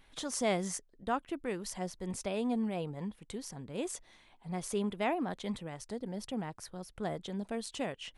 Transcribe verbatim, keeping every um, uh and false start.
Rachel says Doctor Bruce has been staying in Raymond for two Sundays and has seemed very much interested in Mister Maxwell's pledge in the First Church.